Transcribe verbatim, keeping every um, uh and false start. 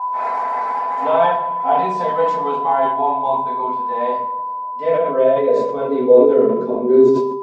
Nine, I did say Richard was married one month ago today. David Ray is twenty-one, they're in Congus.